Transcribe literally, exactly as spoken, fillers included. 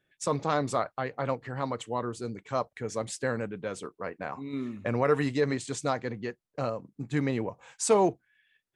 sometimes I, I, I don't care how much water's in the cup because I'm staring at a desert right now. Mm. And whatever you give me is just not going to get um, do me well. So